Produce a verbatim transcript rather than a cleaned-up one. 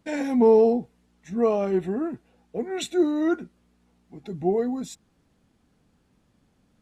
Camel driver understood what the boy was